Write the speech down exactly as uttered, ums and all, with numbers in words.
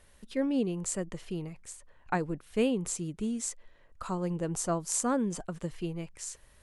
"Your meaning," said the Phoenix. "I would fain see these, calling themselves sons of the Phoenix."